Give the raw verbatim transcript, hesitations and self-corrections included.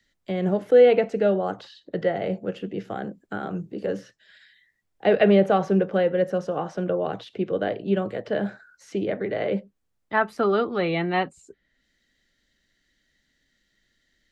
and hopefully I get to go watch a day, which would be fun, um, because I, I mean, it's awesome to play, but it's also awesome to watch people that you don't get to see every day. Absolutely. And that's